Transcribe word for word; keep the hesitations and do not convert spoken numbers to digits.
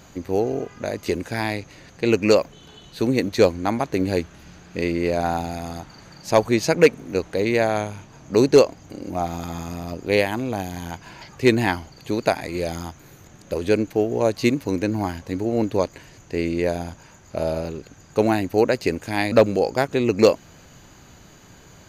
Thành phố đã triển khai cái lực lượng xuống hiện trường nắm bắt tình hình. Thì à, sau khi xác định được cái à, đối tượng à, gây án là Thiên Hào, trú tại à, tổ dân phố chín, phường Tân Hòa, thành phố Buôn Ma Thuột, thì à, à, công an thành phố đã triển khai đồng bộ các cái lực lượng